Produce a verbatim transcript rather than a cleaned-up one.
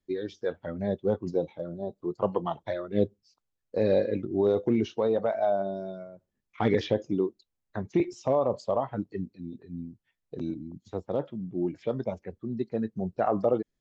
ويعيش زي الحيوانات وياكل زي الحيوانات ويتربى مع الحيوانات. آه، ال- وكل شويه بقى حاجه شكله. كان في اثاره بصراحه. ال- ال- ال- ال- المسلسلات والافلام بتاع الكرتون دي كانت ممتعه لدرجه